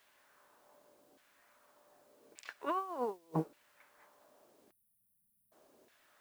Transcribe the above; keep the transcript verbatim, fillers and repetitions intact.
Ooh.